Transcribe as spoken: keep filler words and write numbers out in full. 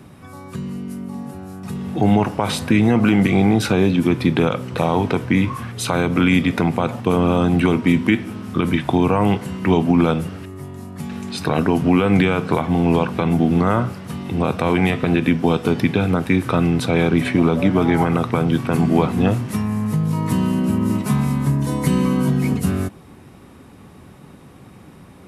Umur pastinya belimbing ini saya juga tidak tahu, tapi saya beli di tempat penjual bibit lebih kurang dua bulan. Setelah dua bulan dia telah mengeluarkan bunga. Nggak tahu ini akan jadi buah atau tidak, nanti akan saya review lagi bagaimana kelanjutan buahnya.